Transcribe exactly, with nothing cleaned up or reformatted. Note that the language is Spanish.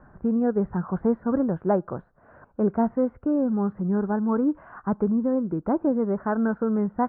patrocinio de San José sobre los laicos. El caso es que Monseñor Balmori ha tenido el detalle de dejarnos un mensaje